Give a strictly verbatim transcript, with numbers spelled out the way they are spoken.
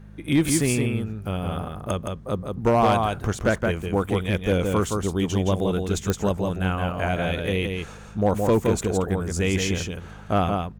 You've, You've seen, seen uh, a, a, a broad perspective, perspective working, working at the, at the first, first the regional level, level, at a district level, and now at a, a more, more focused, focused organization. organization. Uh,